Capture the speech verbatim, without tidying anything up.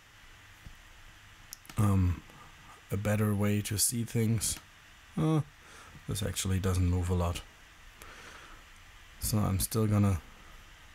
um, a better way to see things. Uh, this actually doesn't move a lot. So I'm still gonna